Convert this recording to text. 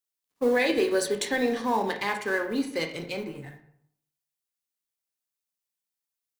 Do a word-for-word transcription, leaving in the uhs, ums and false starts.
Horaby was returning home after a refit in India.